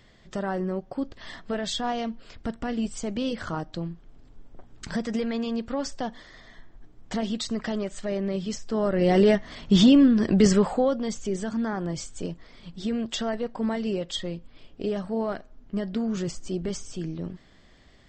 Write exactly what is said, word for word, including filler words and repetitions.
Літаральна ў кут вырашае падпаліць сябе і хату. Гэта для мяне не проста трагічны канец ваеннай гісторыі, але гімн безвыходнасці і загнанасці, гімн чалавеку малечы і яго нядужасці і бяссіллю.